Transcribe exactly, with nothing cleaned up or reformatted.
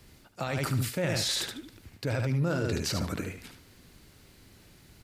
I confessed to having murdered somebody.